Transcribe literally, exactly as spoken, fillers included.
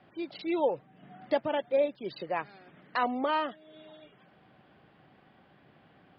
shi ciwo ta farar ɗaya yake shiga amma